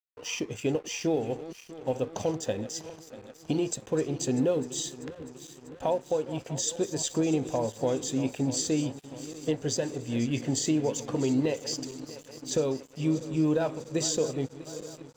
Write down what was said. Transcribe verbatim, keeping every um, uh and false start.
if you're not sure of the content, you need to put it into notes. PowerPoint, you can split the screen in PowerPoint so you can see in presenter view, you can see what's coming next. So you you would have this sort of